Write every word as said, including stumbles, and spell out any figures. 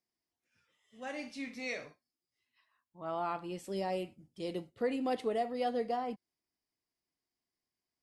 What did you do? Well, obviously I did pretty much what every other guy